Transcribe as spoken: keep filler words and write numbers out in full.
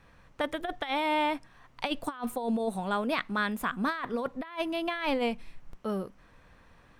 แต่แต่แต่แต่ไอความโฟโมของเราเนี่ยมันสามารถลดได้ง่ายๆเลยเออ